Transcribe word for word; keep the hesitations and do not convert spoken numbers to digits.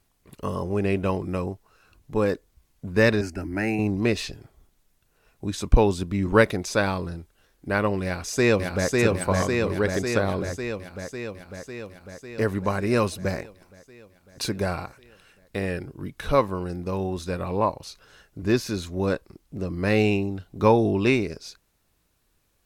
uh, when they don't know. But that is the main mission. We supposed to be reconciling not only ourselves back to the Father, but reconciling everybody else back to God and recovering those that are lost. This is what the main goal is.